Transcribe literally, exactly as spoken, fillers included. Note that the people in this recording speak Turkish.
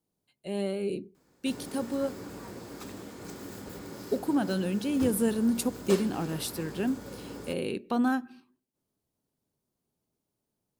Eee, bir kitabı okumadan önce yazarını çok derin araştırırım. Eee, bana